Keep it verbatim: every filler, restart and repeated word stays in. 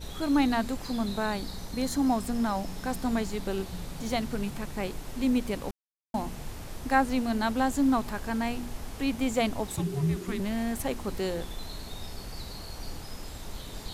फोरमायना दुखु मोनबाय, बे समाव जोंनाव कास्टमाइजेबल डिजाइनफोरनि थाखाय लिमिटेड अपसन दङ। गाज्रि मोनाब्ला जोंनाव थाखानाय प्रि डिजाइन अपसनफोरनिफ्रायनो सायख'दो।